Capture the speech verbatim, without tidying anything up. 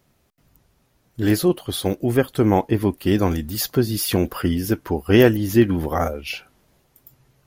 Les autres sont ouvertement évoqués dans les dispositions prises pour réaliser l'ouvrage.